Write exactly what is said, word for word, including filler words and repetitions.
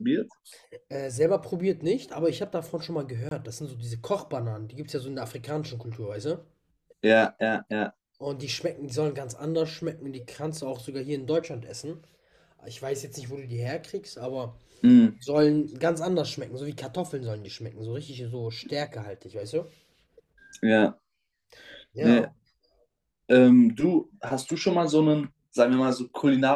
Probiert? Äh, selber probiert nicht, aber ich habe davon schon mal gehört. Das sind so diese Kochbananen, die gibt es ja so in der afrikanischen Kultur, weißt du? Ja, ja, ja. Und die schmecken, die sollen ganz anders schmecken. Die kannst du auch sogar hier in Deutschland essen. Ich weiß jetzt nicht, wo du die herkriegst, aber Mm. sollen ganz anders schmecken. So wie Kartoffeln sollen die schmecken. So richtig so stärkehaltig, weißt du? Ja. Ja. Nee. Ähm, du, hast du schon mal so einen, sagen wir mal, so kulinarischen